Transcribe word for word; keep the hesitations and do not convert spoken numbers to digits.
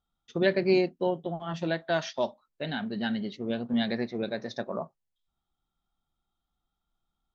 ছবি আঁকা কি তো তোমার আসলে একটা শখ, তাই না? আমি তো জানি যে ছবি আঁকা, তুমি আগে থেকে ছবি আঁকার চেষ্টা করো।